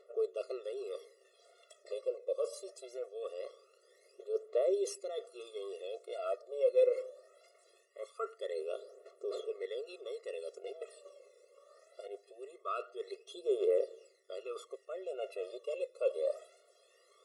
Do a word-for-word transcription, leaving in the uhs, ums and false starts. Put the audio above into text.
कोई दखल नहीं है, लेकिन बहुत सी चीज़ें वो हैं जो तय इस तरह की गई हैं कि आदमी अगर एफर्ट करेगा तो उसको मिलेंगी, नहीं करेगा तो नहीं मिलेगी। यानी पूरी बात जो लिखी गई है पहले उसको पढ़ लेना चाहिए, क्या लिखा गया है।